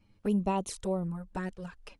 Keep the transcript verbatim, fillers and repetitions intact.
bring bad storm or bad luck.